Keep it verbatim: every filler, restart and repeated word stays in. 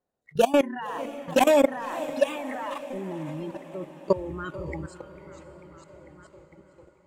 Guerra, guerra, guerra. El movimiento toma posición.